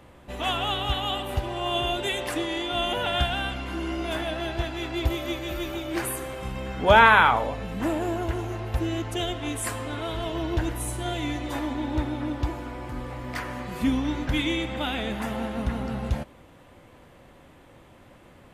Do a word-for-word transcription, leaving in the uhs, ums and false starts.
Wow. You'll be my heart.